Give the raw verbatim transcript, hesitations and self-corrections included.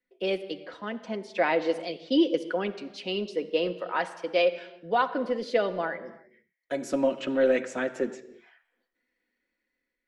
Is a content strategist, and he is going to change the game for us today. Welcome to the show, Martin. Thanks so much. I'm really excited.